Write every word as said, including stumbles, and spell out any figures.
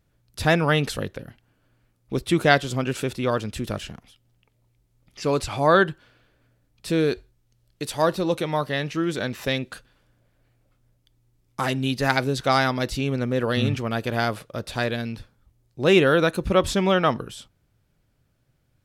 ten ranks right there with two catches, one hundred fifty yards, and two touchdowns. So it's hard to it's hard to look at Mark Andrews and think, I need to have this guy on my team in the mid-range mm. when I could have a tight end later that could put up similar numbers.